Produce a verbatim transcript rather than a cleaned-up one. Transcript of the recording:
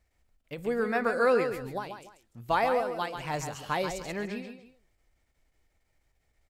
If we remember earlier from light, violet light has the highest energy,